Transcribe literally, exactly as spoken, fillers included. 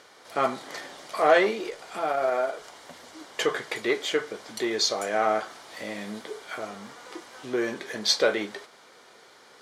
Um, I uh, took a cadetship at the D S I R and um, learned and studied